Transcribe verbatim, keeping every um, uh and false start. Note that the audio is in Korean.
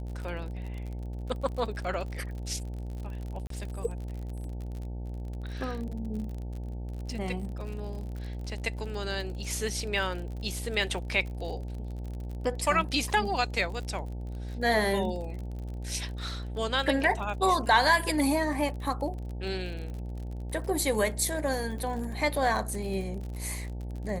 그러게. 그러게. 없을 것 같아. 음, 재택근무, 네. 재택근무는 있으시면 있으면 좋겠고. 그쵸. 저랑 비슷한 것 같아요, 그렇죠? 네. 어, 원하는 게 다 또 나가기는 해야 해 하고 음, 조금씩 외출은 좀 해줘야지. 네,